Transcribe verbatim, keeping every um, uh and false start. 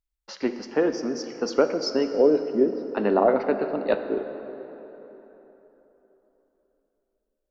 Östlich des Felsens liegt das Rattlesnake Oilfield, eine Lagerstätte von Erdöl.